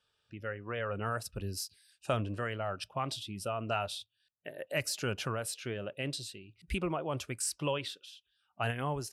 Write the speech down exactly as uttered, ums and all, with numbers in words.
be very rare on Earth, but is found in very large quantities on that uh, extraterrestrial entity, people might want to exploit it. And I always